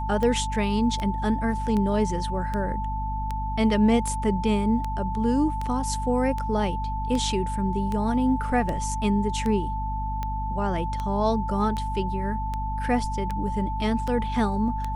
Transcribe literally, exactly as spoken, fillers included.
other strange and unearthly noises were heard, and amidst the din, a blue phosphoric light issued from the yawning crevice in the tree, while a tall, gaunt figure, crested with an antlered helm,